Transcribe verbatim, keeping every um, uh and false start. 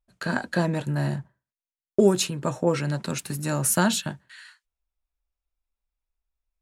ка камерная, очень похожая на то, что сделал Саша.